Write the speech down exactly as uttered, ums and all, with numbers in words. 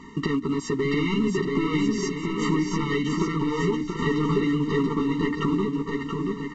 um tempo na C B N, depois fui para a editora Globo, aí trabalhei um tempo na Arquitetura.